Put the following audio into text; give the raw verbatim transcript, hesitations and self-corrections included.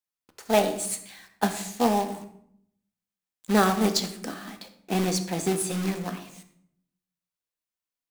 place of full knowledge of God and his presence in your life.